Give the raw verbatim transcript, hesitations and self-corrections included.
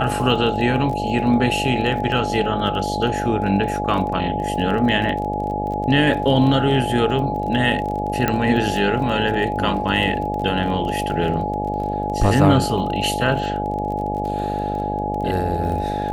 Carrefour'a diyorum ki yirmi beşi ile bir Haziran arası da şu üründe şu kampanya düşünüyorum. Yani ne onları üzüyorum ne firmayı üzüyorum. Öyle bir kampanya dönemi oluşturuyorum. Sizin Pazar... nasıl işler? Ee,